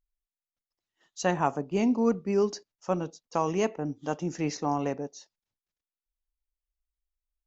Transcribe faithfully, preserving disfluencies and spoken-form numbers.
Sy hawwe gjin goed byld fan it tal ljeppen dat yn Fryslân libbet.